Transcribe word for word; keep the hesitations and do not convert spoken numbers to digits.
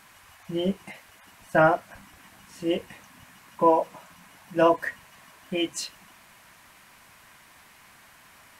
に、さん、し、ご、ろく、いち